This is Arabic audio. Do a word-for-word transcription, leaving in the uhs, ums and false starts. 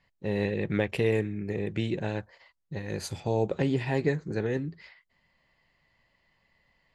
آه، مكان، آه، بيئة، آه، صحاب، أي حاجة زمان